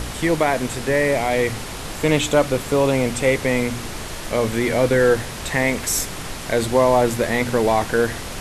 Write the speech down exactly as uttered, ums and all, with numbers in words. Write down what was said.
Keelbat, and today I finished up the fielding and taping of the other tanks as well as the anchor locker.